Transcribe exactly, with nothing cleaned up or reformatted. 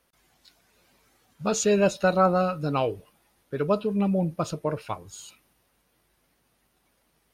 Va ser desterrada de nou, però va tornar amb un passaport fals.